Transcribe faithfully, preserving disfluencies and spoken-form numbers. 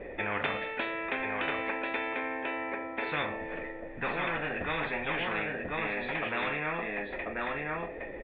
in order. In order. So, the order that it goes in usually is a melody note, is a melody note.